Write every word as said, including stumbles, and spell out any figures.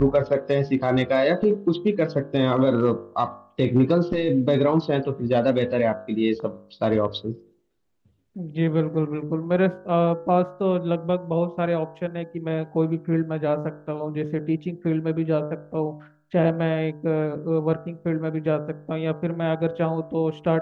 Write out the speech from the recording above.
कर सकते हैं सिखाने का, या फिर कुछ भी कर सकते हैं। अगर आप टेक्निकल से बैकग्राउंड से हैं तो फिर ज़्यादा बेहतर है आपके लिए ये सब सारे ऑप्शन। जी बिल्कुल बिल्कुल, मेरे अ, पास तो लगभग बहुत सारे ऑप्शन है कि मैं कोई भी फील्ड में जा सकता हूँ। जैसे टीचिंग फील्ड में भी जा सकता हूँ, चाहे मैं एक वर्किंग फील्ड में भी जा सकता हूँ, या फिर मैं अगर चाहूँ तो स्टार्ट